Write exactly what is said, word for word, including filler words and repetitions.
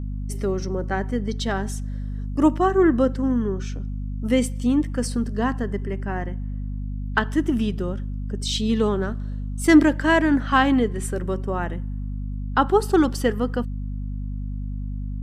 Peste o jumătate de ceas, groparul bătu în ușă, vestind că sunt gata de plecare. Atât Vidor cât și Ilona se îmbrăcară în haine de sărbătoare. Apostol observă că